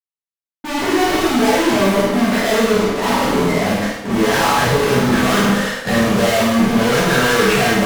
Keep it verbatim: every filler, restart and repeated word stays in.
Yeah, I hope it'll be fun. And um, Melinda and I were chatting